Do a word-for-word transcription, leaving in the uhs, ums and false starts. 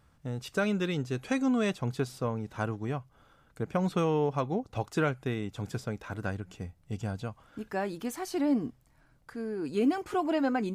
예, 직장인들이 이제 퇴근 후의 정체성이 다르고요. 평소하고 덕질할 때의 정체성이 다르다 이렇게 얘기하죠. 그러니까 이게 사실은 그 예능 프로그램에만